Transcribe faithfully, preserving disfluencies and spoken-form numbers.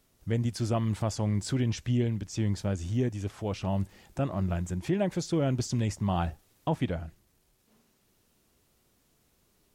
wenn die Zusammenfassungen zu den Spielen beziehungsweise hier diese Vorschauen dann online sind. Vielen Dank fürs Zuhören, bis zum nächsten Mal. Auf Wiederhören.